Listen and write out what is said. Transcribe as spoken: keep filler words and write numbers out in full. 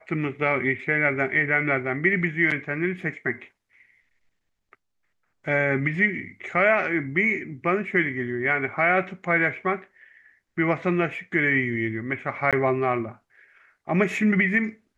yaptığımızda şeylerden, eylemlerden biri bizi yönetenleri seçmek. Ee, bizi haya- bir bana şöyle geliyor. Yani hayatı paylaşmak bir vatandaşlık görevi gibi geliyor. Mesela hayvanlarla. Ama şimdi bizim